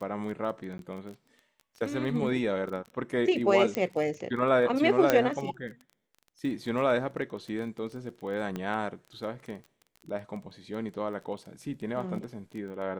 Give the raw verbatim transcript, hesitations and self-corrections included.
dispara muy rápido, entonces se hace el mismo Ujú. día, ¿verdad? Porque Sí, puede igual, ser, puede ser. si uno la, A de- mí si me uno la funciona deja como así. que, sí, si uno la deja precocida, entonces se puede dañar, tú sabes que la descomposición y toda la cosa. Sí, tiene bastante sentido, la verdad.